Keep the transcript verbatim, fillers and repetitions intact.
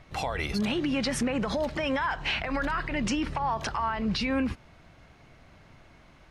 parties. Maybe you just made the whole thing up, and we're not going to default on June